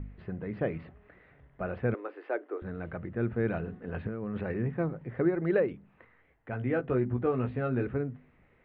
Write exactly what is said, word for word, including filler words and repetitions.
sesenta y seis, para ser más exactos, en la capital federal, en la ciudad de Buenos Aires, es Javier Milei, candidato a diputado nacional del Frente